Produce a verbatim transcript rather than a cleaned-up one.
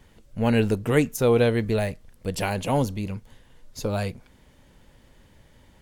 one of the greats or whatever, be like, but John Jones beat him. So like,